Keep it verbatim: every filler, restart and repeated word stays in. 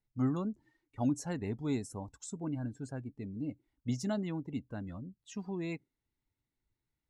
물론 경찰 내부에서 특수본이 하는 수사이기 때문에 미진한 내용들이 있다면 추후에